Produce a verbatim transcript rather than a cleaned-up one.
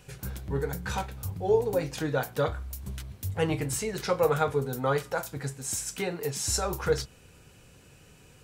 We're going to cut all the way through that duck, and you can see the trouble I have with the knife. That's because the skin is so crisp.